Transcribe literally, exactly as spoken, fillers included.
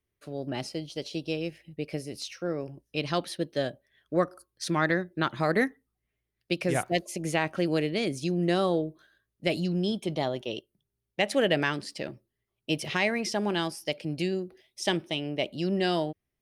full message that she gave because it's true. It helps with the work smarter, not harder, because Yeah. that's exactly what it is. You know that you need to delegate. That's what it amounts to. It's hiring someone else that can do something that you know